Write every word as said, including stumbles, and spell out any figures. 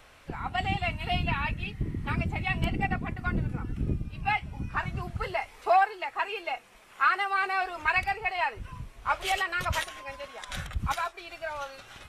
அவலையில நிலையில ஆகி நாங்க சரியா நெருக்கத்தை பட்டு கொண்டு இருக்கிறோம். இப்ப கறிக்கு உப்பு இல்ல, சோறு இல்ல, கறி இல்ல, ஆனமான ஒரு மரக்கறி கிடையாது. அப்படியெல்லாம் நாங்க பட்டுருக்கோம் சரியா. அப்ப அப்படி இருக்கிற ஒரு